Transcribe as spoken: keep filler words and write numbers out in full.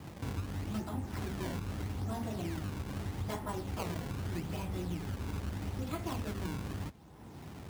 มันต้องคิดเลยว่าจะยังไงจะไปต่อหรือแกจะอยู่คือถ้าแกจะอยู่